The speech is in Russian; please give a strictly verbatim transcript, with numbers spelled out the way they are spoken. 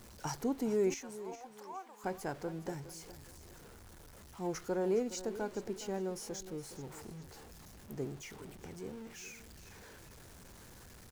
А тут ее еще злому трону хотят отдать. А уж королевич-то как опечалился, что и слов нет. Да ничего не поделаешь.